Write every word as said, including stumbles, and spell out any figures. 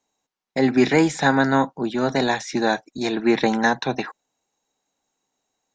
El virrey Sámano huyó de la ciudad y el virreinato dejó.